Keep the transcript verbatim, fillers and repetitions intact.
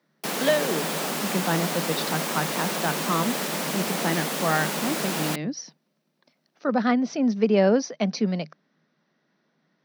Hello. You can find us at bitch talk podcast dot com. You can sign up for our monthly news. For behind-the-scenes videos and two-minute